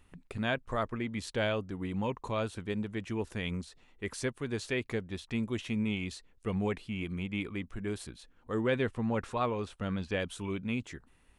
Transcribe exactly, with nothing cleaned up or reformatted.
cannot properly be styled the remote cause of individual things, except for the sake of distinguishing these from what he immediately produces, or rather from what follows from his absolute nature.